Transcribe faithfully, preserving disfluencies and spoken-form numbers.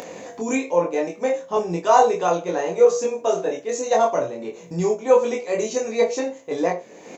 पूरी ऑर्गेनिक में हम निकाल निकाल के लाएंगे और सिंपल तरीके से यहां पढ़ लेंगे। Nucleophilic addition reaction,